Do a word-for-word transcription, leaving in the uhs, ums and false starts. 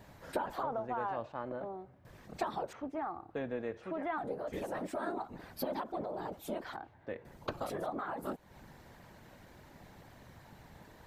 抓草的话，这个叫啥呢？嗯，正好出酱。对对对，出酱这个铁板栓了，所以它不能拿锯砍。对，知道吗？